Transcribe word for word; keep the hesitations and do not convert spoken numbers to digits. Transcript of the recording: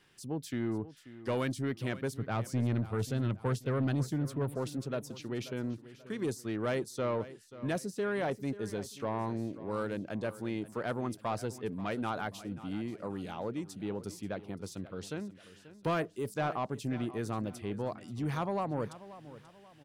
to go into a campus without seeing it in person. And of course, there were many students who were forced into that situation previously, right? So necessary, I think, is a strong word, and, and definitely for everyone's process, it might not actually be a reality to be able to see that campus in person. But if that opportunity is on the table, you have a lot more